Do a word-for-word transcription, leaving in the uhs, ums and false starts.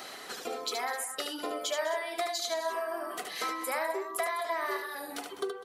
Just enjoy the show. Da, da, da.